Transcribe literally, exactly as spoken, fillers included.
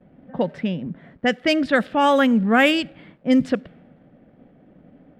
team, that things are falling right into